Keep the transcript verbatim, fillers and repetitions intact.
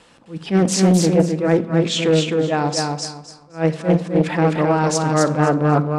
We can't seem to get the right mixture of the gas. I think we've had the last of our bad luck.